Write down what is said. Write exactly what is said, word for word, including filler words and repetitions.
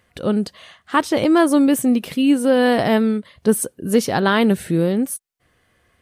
und hatte immer so ein bisschen die Krise ähm, des sich alleine Fühlens.